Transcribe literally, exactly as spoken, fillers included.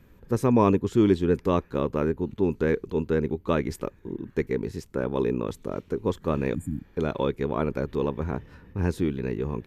tätä samaa niin kuin syyllisyyden taakkaa tai kun tuntee, tuntee niin kuin kaikista tekemisistä ja valinnoista, että koskaan ei elä oikein, vaan aina täytyy olla vähän, vähän syyllinen johonkin.